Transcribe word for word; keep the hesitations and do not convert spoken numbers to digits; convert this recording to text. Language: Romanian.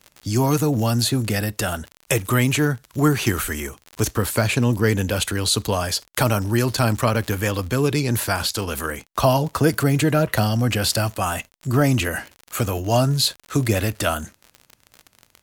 you're the ones who get it done. At Grainger, we're here for you. With professional-grade industrial supplies, count on real-time product availability and fast delivery. Call, click Grainger dot com, or just stop by. Grainger, for the ones who get it done.